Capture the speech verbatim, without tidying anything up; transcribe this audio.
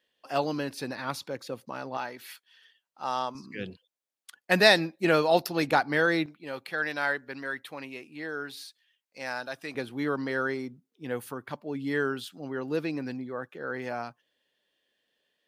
elements and aspects of my life. Um, That's good. And then, you know, ultimately got married. You know, Karen and I have been married twenty-eight years. And I think as we were married, you know, for a couple of years when we were living in the New York area,